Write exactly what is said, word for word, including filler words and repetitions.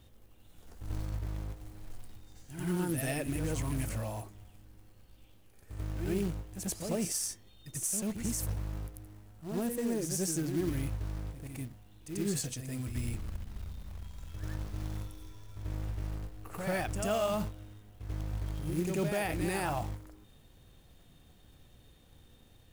Never mind that, maybe I was wrong after all. I mean, this place, it's so peaceful. The only thing that exists in his memory that could do such a thing would be... Crap, duh! We need to go back now.